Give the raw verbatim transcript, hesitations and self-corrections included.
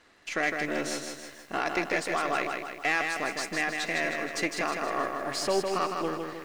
distracting us. Uh, I think that's why like apps like Snapchat or TikTok are, are so popular